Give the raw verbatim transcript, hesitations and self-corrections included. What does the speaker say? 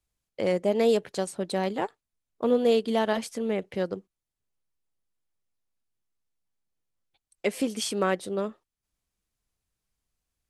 e, deney yapacağız hocayla. Onunla ilgili araştırma yapıyordum. E, fil dişi macunu.